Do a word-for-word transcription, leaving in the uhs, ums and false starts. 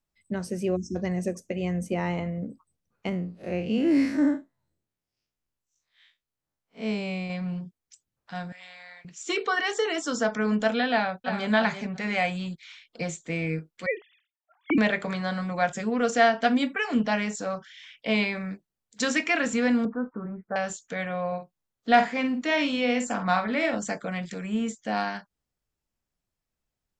No sé si vos no tenés experiencia en, en ahí. Em, a ver, sí, podría ser eso, o sea, preguntarle a la, también a la gente de ahí, este, pues, si me recomiendan un lugar seguro, o sea, también preguntar eso. Em, yo sé que reciben muchos turistas, pero la gente ahí es amable, o sea, con el turista.